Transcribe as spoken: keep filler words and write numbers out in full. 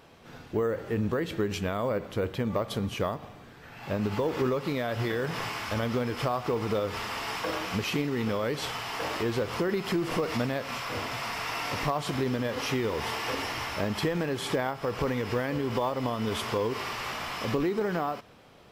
We're in Bracebridge now at uh, Tim Butson's shop, and the boat we're looking at here, and I'm going to talk over the machinery noise, is a thirty-two foot Minette, possibly Minette Shield. And Tim and his staff are putting a brand new bottom on this boat. Believe it or not,